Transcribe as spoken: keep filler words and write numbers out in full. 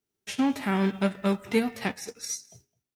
Town of Oakdale, Texas.